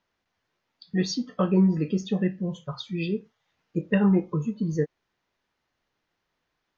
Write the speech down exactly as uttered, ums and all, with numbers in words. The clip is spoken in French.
Le site organise les questions-réponses par sujet et permet aux utilisateurs